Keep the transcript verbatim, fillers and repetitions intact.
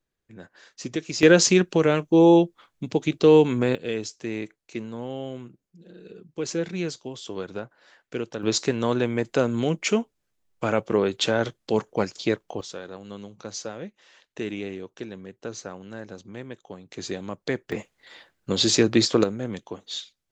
Na- Si te quisieras ir por algo un poquito, me- este, que no, eh, pues es riesgoso, ¿verdad? Pero tal vez que no le metan mucho para aprovechar por cualquier cosa, ¿verdad? Uno nunca sabe. Te diría yo que le metas a una de las meme coin que se llama Pepe. No sé si has visto las meme coins.